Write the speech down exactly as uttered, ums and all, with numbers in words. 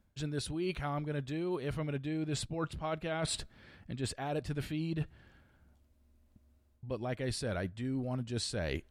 this week how I'm going to do, if I'm going to do this sports podcast and just add it to the feed. But like I said, I do want to just say,